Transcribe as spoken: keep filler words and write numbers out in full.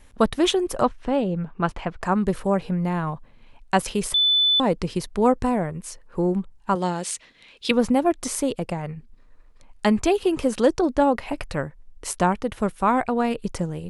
What visions of fame must have come before him now, as he said goodbye to his poor parents, whom, alas, he was never to see again, and taking his little dog Hector, started for far-away Italy.